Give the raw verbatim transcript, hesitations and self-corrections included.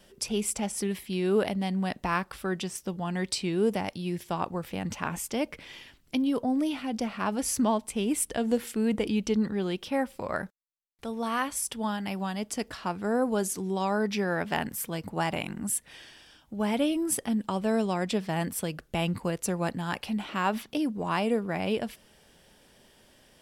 taste tested a few and then went back for just the one or two that you thought were fantastic, and you only had to have a small taste of the food that you didn't really care for. The last one I wanted to cover was larger events like weddings. Weddings and other large events like banquets or whatnot can have a wide array of